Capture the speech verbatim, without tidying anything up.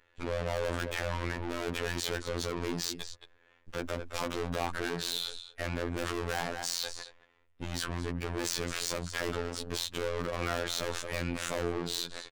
Not all over town in military circles at least. But the puddle dockers, and the river rats. These were the derisive subtitles bestowed on our self and foes.